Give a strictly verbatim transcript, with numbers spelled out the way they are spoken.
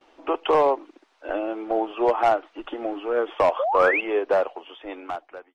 دو تا موضوع هست. یکی موضوع ساختاریه در خصوص این مطلبی